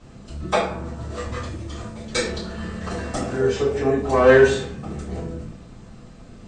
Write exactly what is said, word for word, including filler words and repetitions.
There's some joint pliers.